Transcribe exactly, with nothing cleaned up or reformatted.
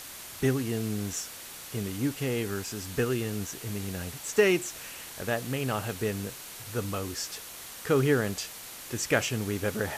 billions in the U K versus billions in the United States. That may not have been the most coherent discussion we've ever